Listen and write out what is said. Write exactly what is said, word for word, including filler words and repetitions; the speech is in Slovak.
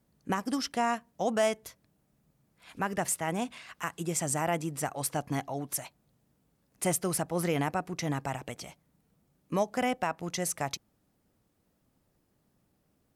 Magduška, obed. Magda vstane a ide sa zaradiť za ostatné ovce. Cestou sa pozrie na papuče na parapete. Mokré papuče z kači.